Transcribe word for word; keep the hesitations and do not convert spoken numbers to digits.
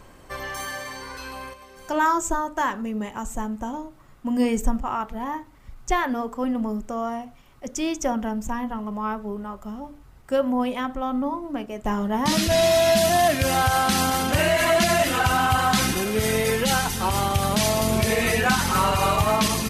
กล่าวสาวแต่ไม่ไม่เอาซ้ำเต้ามึงเงยสัมผัสละจ้าโน่คุยหนุ่มตัวจีจอนรำซ้ายรองละมอยบุญเอาเขาเกิดมวยอัปลอนน้องไม่แก่เต่าได้เมราเมราเมรา